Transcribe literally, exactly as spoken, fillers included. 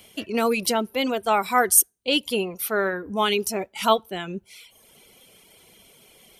You know, we jump in with our hearts aching for wanting to help them.